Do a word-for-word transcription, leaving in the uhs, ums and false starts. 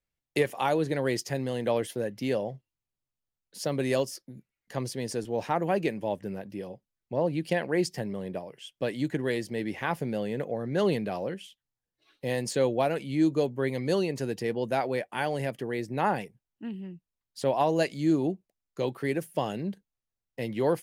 if I was going to raise ten million dollars for that deal, somebody else comes to me and says, well, how do I get involved in that deal? Well, you can't raise ten million dollars, but you could raise maybe half a million or a million dollars. And so why don't you go bring a million to the table? That way I only have to raise nine. Mm-hmm. So I'll let you go create a fund, and your